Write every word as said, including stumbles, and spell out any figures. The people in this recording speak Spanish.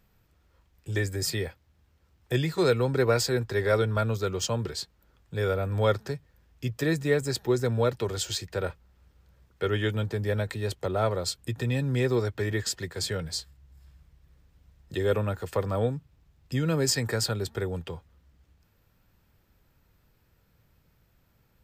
Les decía: El Hijo del Hombre va a ser entregado en manos de los hombres, le darán muerte, y tres días después de muerto resucitará. Pero ellos no entendían aquellas palabras y tenían miedo de pedir explicaciones. Llegaron a Cafarnaúm, y una vez en casa les preguntó: